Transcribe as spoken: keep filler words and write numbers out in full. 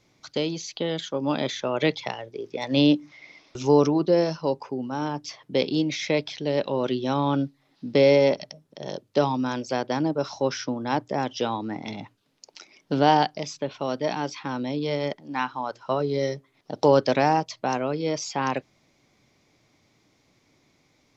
نکته‌ای است که شما اشاره کردید، یعنی ورود حکومت به این شکل عریان به دامن زدن به خشونت در جامعه و استفاده از همه نهادهای قدرت برای سر